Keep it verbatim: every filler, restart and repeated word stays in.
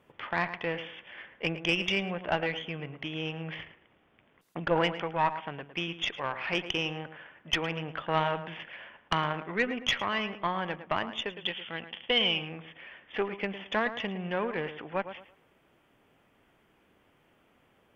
practice engaging with other human beings, going for walks on the beach or hiking, joining clubs, um, really trying on a bunch of different things so we can start to notice what's